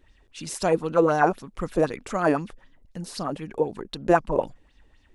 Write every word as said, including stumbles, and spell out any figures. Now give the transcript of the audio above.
She stifled a laugh of prophetic triumph and sauntered over to Beppo.